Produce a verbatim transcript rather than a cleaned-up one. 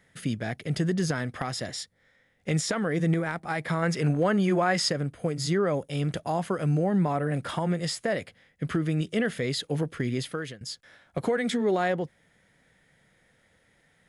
feedback into the design process. In summary, the new app icons in One U I seven point oh aim to offer a more modern and calming aesthetic, improving the interface over previous versions. According to reliable